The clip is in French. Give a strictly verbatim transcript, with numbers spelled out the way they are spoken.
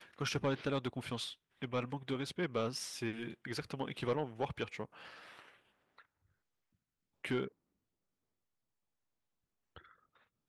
Quand je te parlais tout à l'heure de confiance, et bah le manque de respect, bah c'est exactement équivalent, voire pire, tu vois. Que